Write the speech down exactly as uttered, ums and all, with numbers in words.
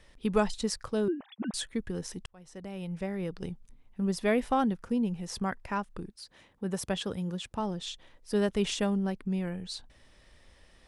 He brushed his clothes scrupulously twice a day invariably, and was very fond of cleaning his smart calf boots with a special English polish, so that they shone like mirrors.